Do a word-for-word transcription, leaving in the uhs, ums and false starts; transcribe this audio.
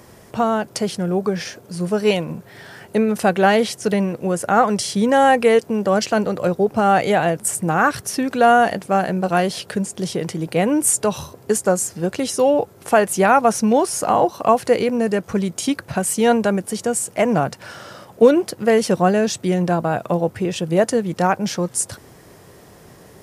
technologisch souverän. Im Vergleich zu den U S A und China gelten Deutschland und Europa eher als Nachzügler, etwa im Bereich künstliche Intelligenz. Doch ist das wirklich so? Falls ja, was muss auch auf der Ebene der Politik passieren, damit sich das ändert? Und welche Rolle spielen dabei europäische Werte wie Datenschutz,